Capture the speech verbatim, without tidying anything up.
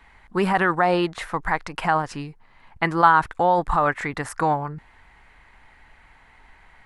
We had a rage for practicality, and laughed all poetry to scorn.